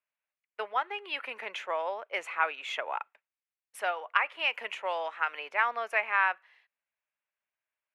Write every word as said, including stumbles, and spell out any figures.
The one thing you can control is how you show up. So I can't control how many downloads I have.